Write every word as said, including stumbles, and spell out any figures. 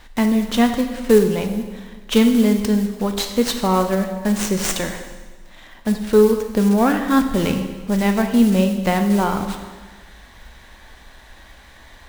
Energetic fooling, Jim Linton watched his father and sister, and fooled the more happily whenever he made them laugh.